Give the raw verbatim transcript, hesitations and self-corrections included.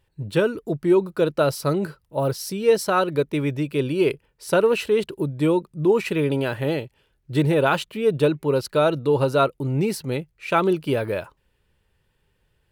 जल उपयोगकर्ता संघ और सीएसआर गतिविधि के लिए सर्वश्रेष्ठ उद्योग दो श्रेणियाँ हैं, जिन्हें राष्ट्रीय जल पुरस्कार दो हजार उन्नीस में शामिल किया गया।